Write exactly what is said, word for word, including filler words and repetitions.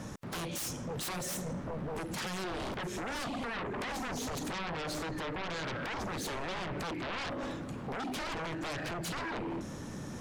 It's just the timing. If we hear businesses telling us that they're going out of business and laying people up, we can't let that continue.